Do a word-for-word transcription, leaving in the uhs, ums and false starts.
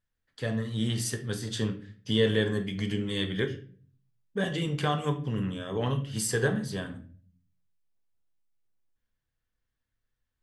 Kendini iyi hissetmesi için diğerlerini bir güdümleyebilir. Bence imkanı yok bunun ya. Onu hissedemez yani.